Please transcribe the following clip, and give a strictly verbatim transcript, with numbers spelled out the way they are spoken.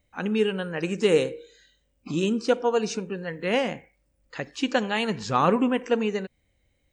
అని మీరు నన్ను అడిగితే ఏం చెప్పవలసి ఉంటుందంటే, ఖచ్చితంగా ఆయన జారుడు మెట్ల మీద